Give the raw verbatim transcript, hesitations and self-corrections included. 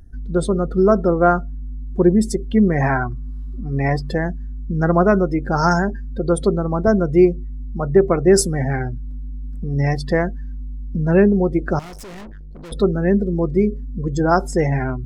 तो दोस्तों नथुल्ला दर्रा पूर्वी सिक्किम में है। नेक्स्ट है नर्मदा नदी कहाँ है, तो दोस्तों नर्मदा नदी मध्य प्रदेश में है। नेक्स्ट है नरेंद्र मोदी कहाँ से हैं, तो दोस्तों नरेंद्र मोदी गुजरात से हैं।